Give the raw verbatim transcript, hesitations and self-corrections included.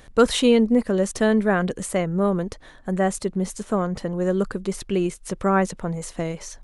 Both she and Nicholas turned round at the same moment, and there stood Mister Thornton with a look of displeased surprise upon his face.